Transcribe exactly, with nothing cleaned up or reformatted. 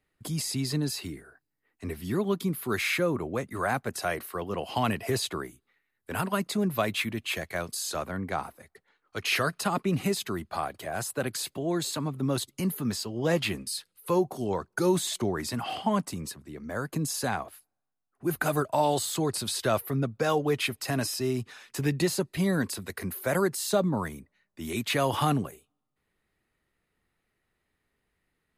Spooky season is here, and if you're looking for a show to whet your appetite for a little haunted history, then I'd like to invite you to check out Southern Gothic, a chart-topping history podcast that explores some of the most infamous legends, folklore, ghost stories, and hauntings of the American South. We've covered all sorts of stuff from the Bell Witch of Tennessee to the disappearance of the Confederate submarine, the H L Hunley.